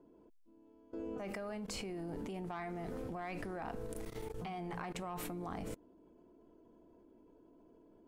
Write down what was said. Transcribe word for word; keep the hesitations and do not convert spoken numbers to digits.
I go into the environment where I grew up and I draw from life.